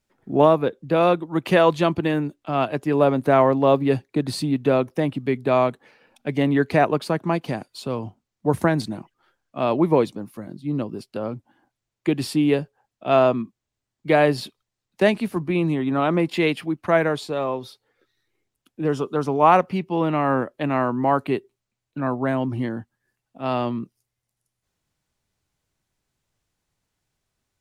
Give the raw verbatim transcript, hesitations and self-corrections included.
Love it. Doug, Raquel jumping in uh, at the eleventh hour. Love you. Good to see you, Doug. Thank you, big dog. Again, your cat looks like my cat, so we're friends now. Uh, we've always been friends. You know this, Doug. Good to see you. Um, guys, thank you for being here. You know, M H H, we pride ourselves. There's a, there's a lot of people in our in our market, in our realm here. Um,